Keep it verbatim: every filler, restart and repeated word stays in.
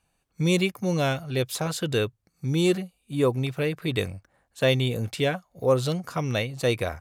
मिरिक मुङा लेप्चा सोदोब मीर-य'कनिफ्राय फैदों जायनि ओंथिया अरजों खामनाय जायगा।